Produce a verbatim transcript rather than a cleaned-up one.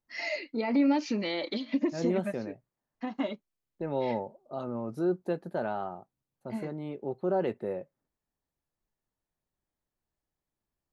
やりますね。やりまやす、やります。りますよね。はい。でも、あの、ずーっとやってたら、さすがはい。に怒られて、